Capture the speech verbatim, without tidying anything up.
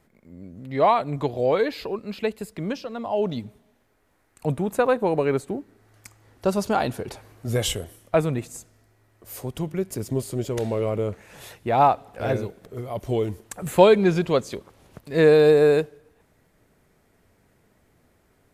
ja, ein Geräusch und ein schlechtes Gemisch an einem Audi. Und du, Cedric, worüber redest du? Das, was mir einfällt. Sehr schön. Also nichts. Fotoblitz? Jetzt musst du mich aber mal gerade ja, also, äh, abholen. Folgende Situation. Äh,